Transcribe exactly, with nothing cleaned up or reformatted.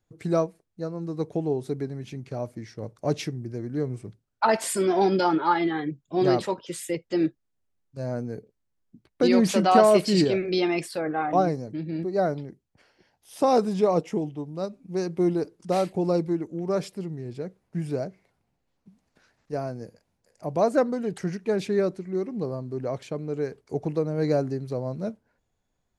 Pilav yanında da kola olsa benim için kafi şu an. Açım bir de biliyor musun? Açsın ondan, aynen. Onu Ya çok hissettim. yani benim Yoksa için daha kafi ya. seçişkin bir yemek söylerdin. Aynen. Hı hı. Bu Yani sadece aç olduğumdan ve böyle daha kolay böyle uğraştırmayacak. Güzel. Yani a, bazen böyle çocukken şeyi hatırlıyorum da ben böyle akşamları okuldan eve geldiğim zamanlar.